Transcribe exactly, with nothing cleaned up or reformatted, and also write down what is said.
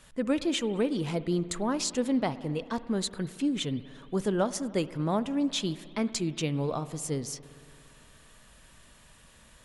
The British already had been twice driven back in the utmost confusion with the loss of their commander-in-chief and two general officers.